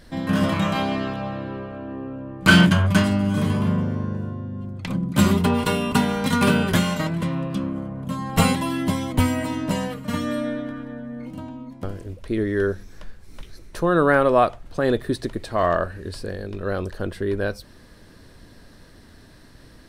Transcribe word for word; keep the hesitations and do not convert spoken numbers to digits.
Peter, you're touring around a lot playing acoustic guitar, you're saying, around the country. That's